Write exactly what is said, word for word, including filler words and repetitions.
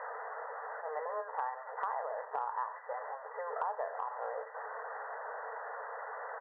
In the meantime, Tyler saw action in two other operations.